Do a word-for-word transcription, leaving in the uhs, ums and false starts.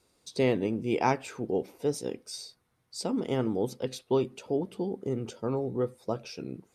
Notwithstanding the actual physics, some animals exploit total internal reflection.